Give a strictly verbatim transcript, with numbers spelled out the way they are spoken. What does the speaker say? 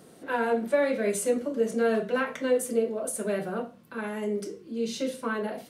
Um, very, very simple. There's no black notes in it whatsoever, and you should find that